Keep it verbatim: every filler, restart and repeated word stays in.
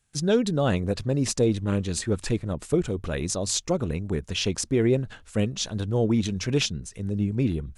There's no denying that many stage managers who have taken up photoplays are struggling with the Shakespearean, French and Norwegian traditions in the new medium,